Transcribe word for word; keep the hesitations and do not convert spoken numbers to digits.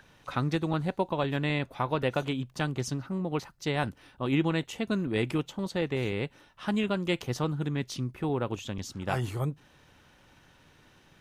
강제동원 해법과 관련해 과거 내각의 입장 계승 항목을 삭제한 일본의 최근 외교 청사에 대해 한일 관계 개선 흐름의 징표라고 주장했습니다. 아, 이건